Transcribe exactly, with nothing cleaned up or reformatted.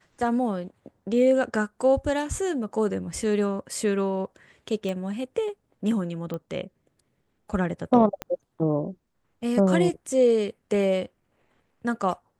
じゃあもう留学、学校プラス向こうでも修了、就労経験も経て日本に戻って来られたと。そうなんですよ。えーカレそう。ッジでなんか